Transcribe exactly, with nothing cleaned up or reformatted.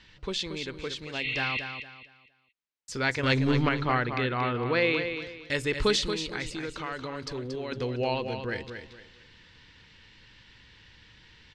pushing me to push me like down, so that I can like move my car to get it out of the way. As they push me, I see the car going toward the wall of the bridge.